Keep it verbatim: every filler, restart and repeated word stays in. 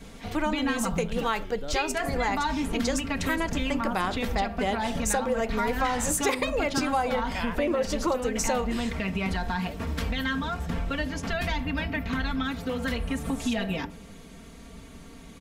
Put on the music that you like, but just relax and just try not to think about the fact that somebody like Mary Fonz is staring at you while you're free motion quilting. So registered agreement अठारह मार्च दो हज़ार इक्कीस को किया गया।